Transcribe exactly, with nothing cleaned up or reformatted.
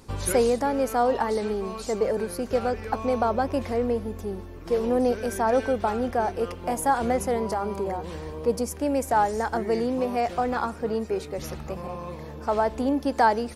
सैयदा निसाउल आलमीन शब अरूसी के वक्त अपने बाबा के घर में ही थी कि उन्होंने इसारो कुर्बानी का एक ऐसा अमल सरअंजाम दिया कि जिसकी मिसाल ना अव्वलीन में है और ना आखरीन पेश कर सकते हैं। ख़वातीन की तारीफ़